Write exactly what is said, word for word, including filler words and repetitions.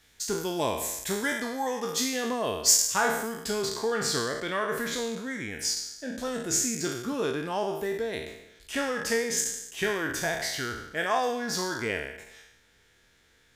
of the loaf to rid the world of G M Os, high fructose corn syrup, and artificial ingredients, and plant the seeds of good in all that they bake. Killer taste, killer texture, and always organic.